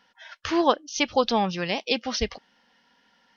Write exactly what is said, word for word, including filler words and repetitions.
pour ces protons en violet et pour ces protons